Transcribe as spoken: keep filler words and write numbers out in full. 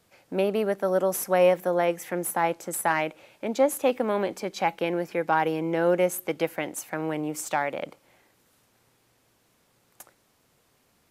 maybe with a little sway of the legs from side to side, and just take a moment to check in with your body and notice the difference from when you started.